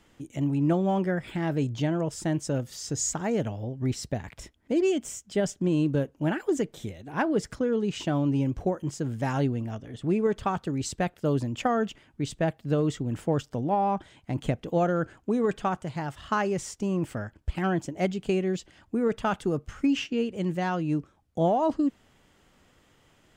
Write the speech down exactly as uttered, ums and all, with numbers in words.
and we no longer have a general sense of societal respect. Maybe it's just me, but when I was a kid, I was clearly shown the importance of valuing others. We were taught to respect those in charge, respect those who enforced the law and kept order. We were taught to have high esteem for parents and educators. We were taught to appreciate and value all who